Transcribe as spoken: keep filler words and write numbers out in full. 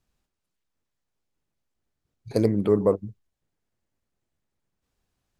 حل من دول برضه.